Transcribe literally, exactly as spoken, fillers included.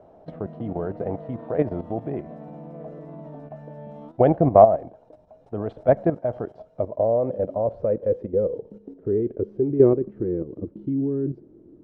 for keywords and key phrases will be. When combined, the respective efforts of on- and off-site S E O create a symbiotic trail of keywords,